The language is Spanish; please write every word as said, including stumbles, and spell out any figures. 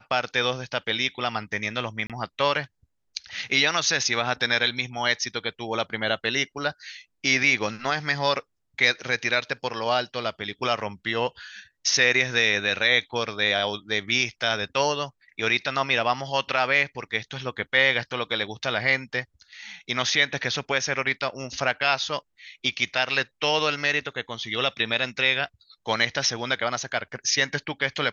parte dos de esta película manteniendo los mismos actores. Y yo no sé si vas a tener el mismo éxito que tuvo la primera película. Y digo, no es mejor que retirarte por lo alto. La película rompió series de, de récord, de, au- de vistas, de todo. Y ahorita no, mira, vamos otra vez porque esto es lo que pega, esto es lo que le gusta a la gente. Y no sientes que eso puede ser ahorita un fracaso y quitarle todo el mérito que consiguió la primera entrega con esta segunda que van a sacar. Cre- ¿Sientes tú que esto le